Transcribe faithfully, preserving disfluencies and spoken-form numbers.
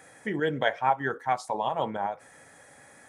Be written by Javier Castellano, Matt.